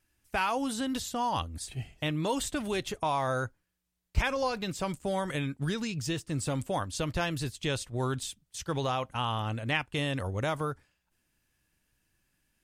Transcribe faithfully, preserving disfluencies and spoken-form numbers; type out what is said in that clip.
thousand songs, Jeez. and most of which are cataloged in some form and really exist in some form. Sometimes it's just words scribbled out on a napkin or whatever.